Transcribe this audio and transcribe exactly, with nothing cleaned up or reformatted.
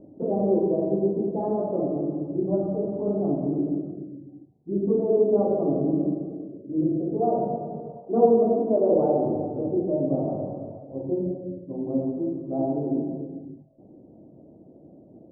Then this is tan of something, this was x for something, this could derivative of something, with respect to y. Now we multiply by y, multiply by y. Okay, so multiply